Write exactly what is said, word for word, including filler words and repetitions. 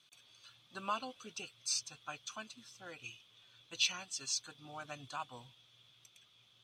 The model predicts that by twenty thirty, the chances could more than double.